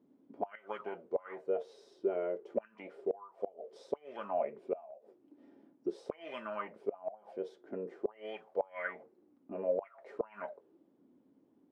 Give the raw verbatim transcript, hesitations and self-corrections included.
piloted by this uh, twenty-four volt solenoid valve. The solenoid valve is controlled by an electronic